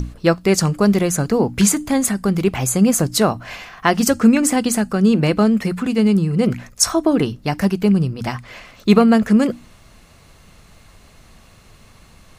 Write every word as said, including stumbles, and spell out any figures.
역대 정권들에서도 비슷한 사건들이 발생했었죠. 악의적 금융사기 사건이 매번 되풀이되는 이유는 처벌이 약하기 때문입니다. 이번만큼은